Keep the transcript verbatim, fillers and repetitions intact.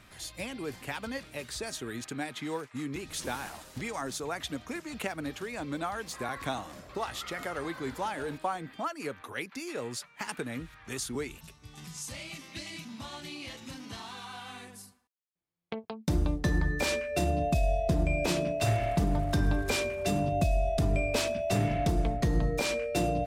and with cabinet accessories to match your unique style. View our selection of Clearview cabinetry on Menards dot com. Plus, check out our weekly flyer and find plenty of great deals happening this week. Save big money at Menards.